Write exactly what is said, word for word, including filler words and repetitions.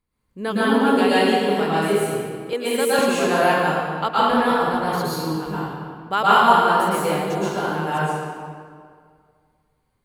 نغموں نگاری کے حوالے سے ان سب شعراء کا اپنا اپنا اسلوب تھا، بابا آغاز سے آغوش کا انداز